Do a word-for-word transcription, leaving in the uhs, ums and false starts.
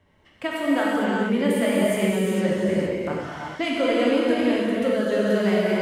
che ha fondato nel duemilasei insieme a Giuseppe Leppa. Lei il collegamento prima di tutto da Gerusalemme.